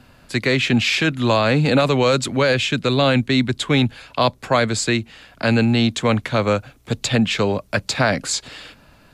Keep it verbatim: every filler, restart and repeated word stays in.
Investigation should lie. In other words, where should the line be between our privacy and the need to uncover potential attacks?